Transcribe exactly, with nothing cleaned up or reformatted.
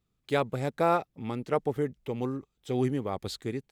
کیٛاہ بہٕ ہیٚکا منٛترٛا پُفڈ توٚمُل ژُوہمہ واپس کٔرِتھ؟